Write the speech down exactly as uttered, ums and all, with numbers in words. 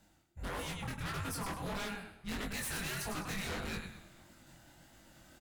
போய் இப்படி கணக்கு சொல்ல போறேன், எனக்கே சரியா சொல்ல தெரியாது.